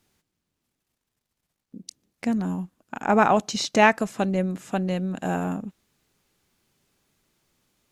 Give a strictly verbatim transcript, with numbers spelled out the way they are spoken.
Genau. Aber auch die Stärke von dem, von dem, äh,